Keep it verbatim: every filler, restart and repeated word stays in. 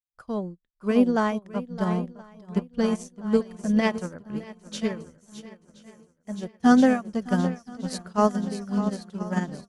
Cold, grey light of dawn, the place looked unutterably cheerless, and the thunder of the guns was causing the windows to rattle.